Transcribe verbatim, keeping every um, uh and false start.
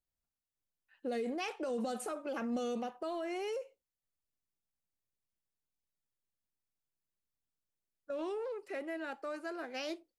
Lấy nét đồ vật xong làm mờ mặt tôi ấy. Đúng, thế nên là tôi rất là ghét.